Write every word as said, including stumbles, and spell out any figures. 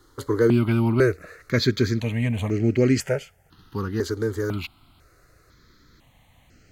porque ha habido que devolver casi ochocientos millones a los mutualistas por aquella sentencia de los